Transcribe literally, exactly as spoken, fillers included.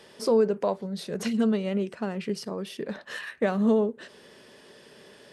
所谓的暴风雪，在他们眼里看来是小雪，然后